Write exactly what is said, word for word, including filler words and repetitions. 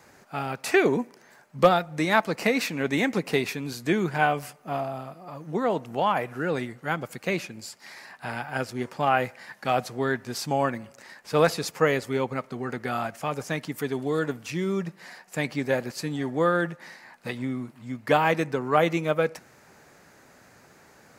uh, too, but the application or the implications do have uh, worldwide, really, ramifications uh, as we apply God's word this morning. So let's just pray as we open up the word of God. Father, thank you for the word of Jude. Thank you that it's in your word, that you, you guided the writing of it.